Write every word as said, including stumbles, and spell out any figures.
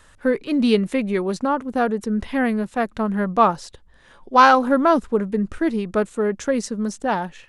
Her Indian figure was not without its impairing effect on her bust, while her mouth would have been pretty but for a trace of moustache.